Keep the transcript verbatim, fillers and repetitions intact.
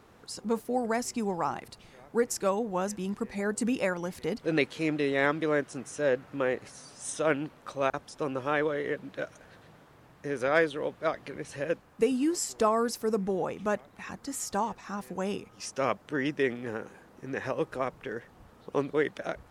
Before rescue arrived, Ritzko was being prepared to be airlifted. Then they came to the ambulance and said my son collapsed on the highway and uh, his eyes rolled back in his head. They used stars for the boy, but had to stop halfway. He stopped breathing uh, in the helicopter on the way back.